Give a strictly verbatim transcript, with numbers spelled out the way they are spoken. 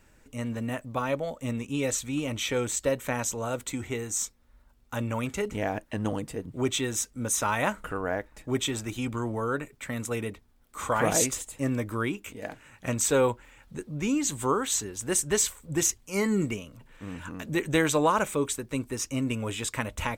in the Net Bible, in the E S V, and shows steadfast love to his anointed. Yeah, anointed. Which is Messiah. Correct. Which is the Hebrew word translated Christ, Christ. in the Greek. Yeah. And so th- these verses, this this this ending, mm-hmm. th- there's a lot of folks that think this ending was just kind of tacked